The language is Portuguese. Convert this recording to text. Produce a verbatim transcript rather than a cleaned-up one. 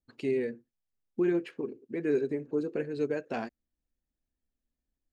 Porque por eu, tipo, beleza, eu tenho coisa pra resolver à tarde.